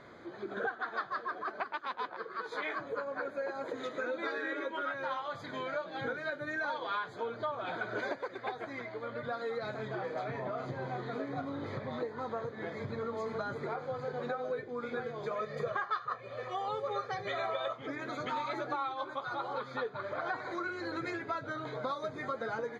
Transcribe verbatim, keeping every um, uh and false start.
Shit! Sobrang masaya siguro. Yung mga tao siguro. Dali lang, dali lang. Oh, asshole to ah. Si Basti, kung may bigla kayo ano yung problema, bakit pinulong si Basti? Pinakuha yung ulo na ni John. Oo, puta niya. Binigay sa tao. Oh shit. Ulo nila lumilipad. Bawat di ba dala?